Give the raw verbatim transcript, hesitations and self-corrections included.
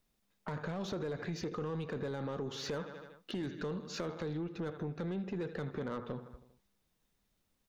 A causa della crisi economica della Marussia, Kilton salta gli ultimi appuntamenti del campionato.